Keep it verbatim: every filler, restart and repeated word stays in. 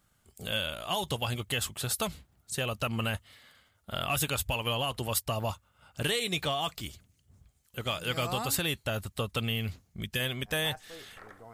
ää, autovahinkokeskuksesta. Siellä on tämmöinen ää, asiakaspalvelu laatuvastaava Reinika Aki, joka, joka tuota, selittää, että tuota, niin, miten... miten